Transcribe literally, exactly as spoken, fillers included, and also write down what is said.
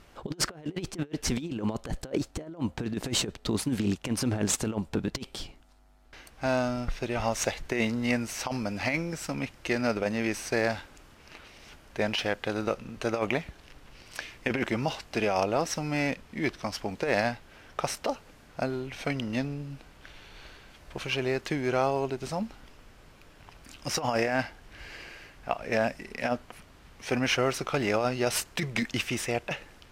Og det skal heller ikke være tvil om at dette ikke er lamper du får kjøpt hos en hvilken som helst lampebutikk. For jeg har sett det inn i en sammenheng som ikke nødvendigvis er det en ser til det, det daglig. Jeg bruker materialer som i utgangspunktet er kastet, eller funnet på forskjellige turer og litt sånn. Og så har jeg, ja, jeg, jeg for meg selv så kaller jeg å stygguifisert det.